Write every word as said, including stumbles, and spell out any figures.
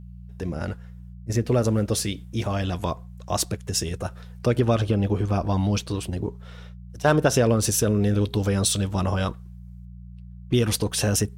miettimään. Ja siitä tulee semmoinen tosi ihaileva aspekti siitä. Toikin varsinkin on niin kuin hyvä vaan muistutus. Niin kuin, että sehän mitä siellä on, siis siellä on niin kuin Tove Janssonin vanhoja piirustuksia ja sitten